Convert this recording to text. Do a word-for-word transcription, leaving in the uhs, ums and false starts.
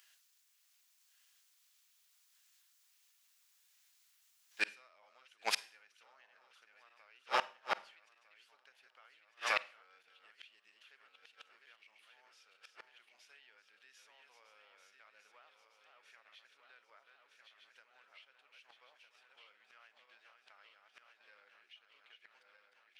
C'est ça, alors moi je te conseille les restaurants, il y a des très bons à Paris. Ensuite, une fois que tu as fait Paris, tu arrives, et puis il y a des très bonnes petites auberges en France. Je te conseille de descendre vers la Loire, faire le château de la Loire, notamment le château de Chambord, pour une heure et demie, deux heures de Paris. Le château que je te conseille.